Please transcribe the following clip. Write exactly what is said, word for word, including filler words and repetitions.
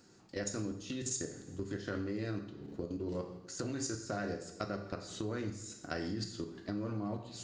essa notícia do fechamento, quando são necessárias adaptações a isso, é normal que isso